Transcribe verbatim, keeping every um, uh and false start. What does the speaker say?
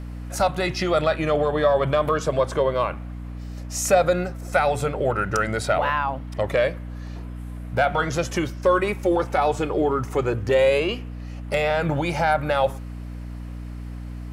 Let's update you and let you know where we are with numbers and what's going on. seven thousand ordered during this hour. Wow. Okay? That brings us to thirty-four thousand ordered for the day, and we have now